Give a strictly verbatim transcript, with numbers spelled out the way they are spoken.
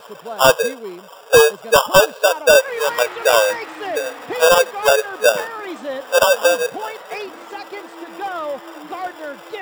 Uh, the, the, the hunt done done, the hunt done, the hunt done done. point eight seconds to go. Gardner